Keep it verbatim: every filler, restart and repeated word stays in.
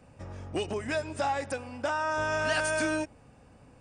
我不愿再等待。Let's do